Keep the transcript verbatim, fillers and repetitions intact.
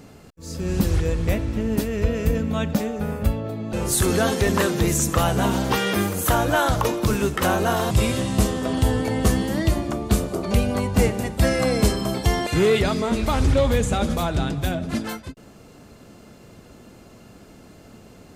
සුරංගන වෙස් බලා සලා උකුළු තලා ඒ යමන් බණ්ඩෝ වෙසක් බලන්න